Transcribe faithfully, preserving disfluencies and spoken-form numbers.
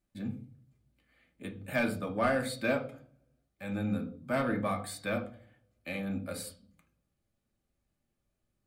It has the wire step and then the battery box step and a